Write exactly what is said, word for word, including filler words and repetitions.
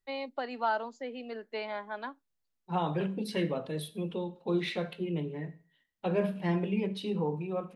में परिवारों से ही मिलते हैं, है ना। हाँ बिल्कुल सही बात है, इसमें तो कोई शक ही नहीं है। अगर फैमिली अच्छी होगी और